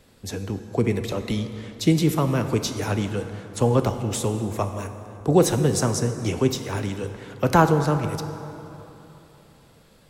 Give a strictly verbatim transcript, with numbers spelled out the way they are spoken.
程度会变得比较低，经济放慢会挤压利润，从而导致收入放慢。不过成本上升也会挤压利润，而大宗商品的